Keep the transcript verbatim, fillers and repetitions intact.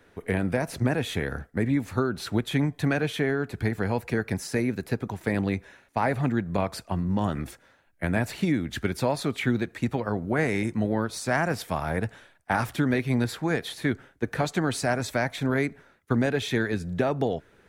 and that's Medi-Share. Maybe you've heard switching to Medi-Share to pay for healthcare can save the typical family five hundred bucks a month. And that's huge, but it's also true that people are way more satisfied after making the switch, too. The customer satisfaction rate for Medi-Share is double